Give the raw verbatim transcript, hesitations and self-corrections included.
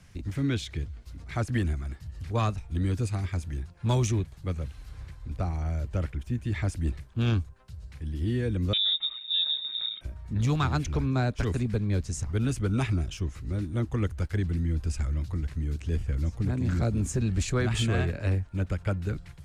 في مشكل حاسبينها معنا واضح ال مئة وتسعة حاسبينها موجود بالضبط نتاع طارق الفتيتي حاسبينها اللي هي المض... اليوم عندكم تقريبا مئة وتسعة بالنسبه لنا شوف لا نقول لك تقريبا مئة وتسعة ولا نقول لك مئة وثلاثة ولا نقول لك يعني خاد نسل بشوي بشوي ايه نتقدم